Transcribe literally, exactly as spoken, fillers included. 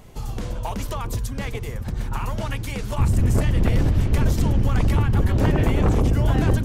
All these thoughts are too negative. I don't wanna get lost in the sedative. Gotta show them what I got, I'm competitive. You know I'm about to